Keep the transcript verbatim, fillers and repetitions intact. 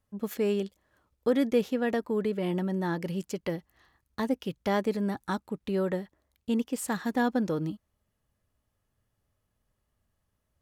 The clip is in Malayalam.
ബുഫേയിൽ ഒരു ദഹി വട കൂടി വേണമെന്നാഗ്രഹിച്ചിട്ട് അത് കിട്ടാതിരുന്ന ആ കുട്ടിയോട് എനിക്ക് സഹതാപം തോന്നി.